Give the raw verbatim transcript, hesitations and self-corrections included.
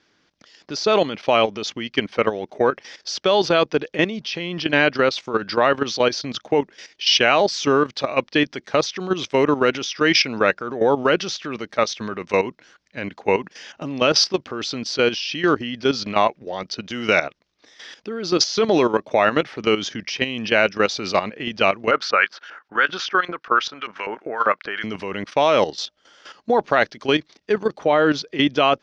The settlement filed this week in federal court spells out that any change in address for a driver's license, quote, shall serve to update the customer's voter registration record or register the customer to vote, end quote, unless the person says she or he does not want to do that. There is a similar requirement for those who change addresses on A D O T websites, registering the person to vote or updating the voting files. More practically, it requires A D O T